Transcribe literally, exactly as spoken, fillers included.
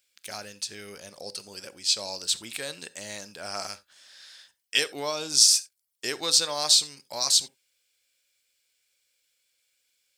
got into and ultimately that we saw this weekend. And uh, it was it was an awesome, awesome